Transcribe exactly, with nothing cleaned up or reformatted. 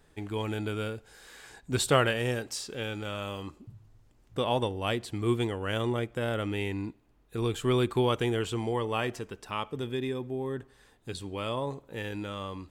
and going into the the start of Ants and um, the, all the lights moving around like that. I mean, it looks really cool. I think there's some more lights at the top of the video board as well. And um,